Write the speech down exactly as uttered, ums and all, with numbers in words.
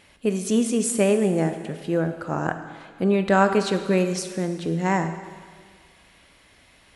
It is easy sailing after a few are caught, and your dog is your greatest friend you have.